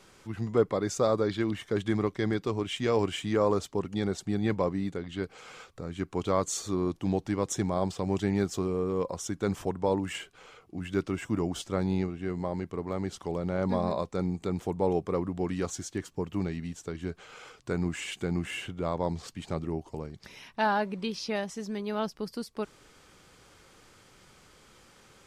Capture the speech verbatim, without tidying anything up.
Už mi bude padesát, takže už každým rokem je to horší a horší, ale sport mě nesmírně baví, takže, takže pořád tu motivaci mám. Samozřejmě co, asi ten fotbal už, už jde trošku do ústraní, protože mám i problémy s kolenem a, a ten, ten fotbal opravdu bolí asi z těch sportů nejvíc, takže ten už, ten už dávám spíš na druhou kolej. A když jsi zmiňoval spoustu sportů,